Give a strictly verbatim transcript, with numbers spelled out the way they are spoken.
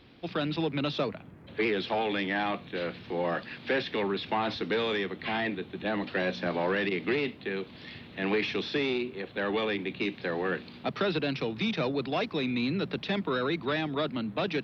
Friends of Minnesota. He is holding out uh, for fiscal responsibility of a kind that the Democrats have already agreed to, and we shall see if they're willing to keep their word. A presidential veto would likely mean that the temporary Gramm-Rudman budget